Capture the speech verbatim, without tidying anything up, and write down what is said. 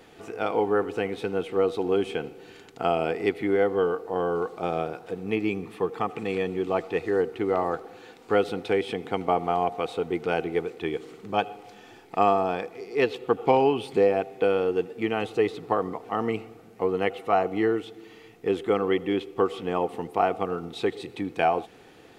uh, over everything that's in this resolution. Uh, if you ever are uh, needing for company and you'd like to hear a two-hour presentation, come by my office. I'd be glad to give it to you. But uh, it's proposed that uh, the United States Department of Army over the next five years is going to reduce personnel from five hundred sixty-two thousand